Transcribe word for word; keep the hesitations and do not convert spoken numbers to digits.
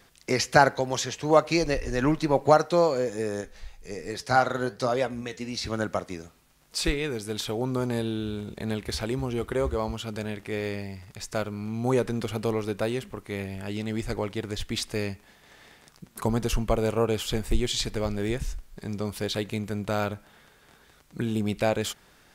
estar como se estuvo aquí en el último cuarto, eh, eh, estar todavía metidísimo en el partido. Sí, desde el segundo en el, en el que salimos yo creo que vamos a tener que estar muy atentos a todos los detalles, porque allí en Ibiza cualquier despiste cometes un par de errores sencillos y se te van de diez, entonces hay que intentar limitar eso.